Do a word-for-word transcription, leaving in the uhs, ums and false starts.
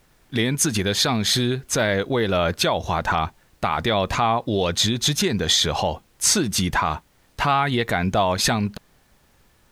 连自己的上司在为了教化他，打掉他我执之剑的时候，刺激他，他也感到像